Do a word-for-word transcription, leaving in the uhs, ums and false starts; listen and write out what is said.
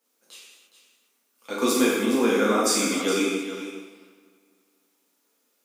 Ako sme v minulej relácii videli,